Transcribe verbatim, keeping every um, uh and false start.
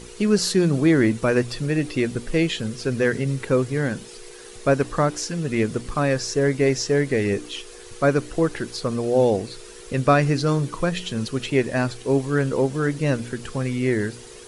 He was soon wearied by the timidity of the patients and their incoherence, by the proximity of the pious Sergei Sergeyitch, by the portraits on the walls, and by his own questions which he had asked over and over again for twenty years.